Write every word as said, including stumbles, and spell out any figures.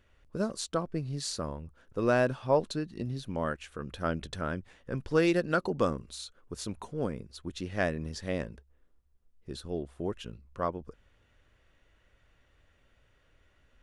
Without stopping his song, the lad halted in his march from time to time and played at knucklebones with some coins which he had in his hand. His whole fortune, probably.